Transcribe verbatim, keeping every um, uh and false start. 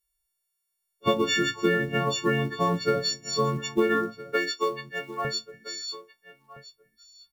Publishers creating offering contests on Twitter, Facebook, and MySpace.